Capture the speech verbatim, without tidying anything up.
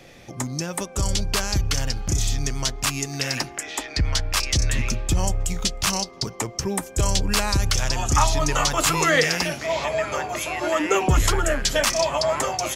But we never gon' die, got ambition in my D N A. You can talk, you can talk, but the proof don't lie. Got ambition in my D N A. I want number three. I want number two of them. I want number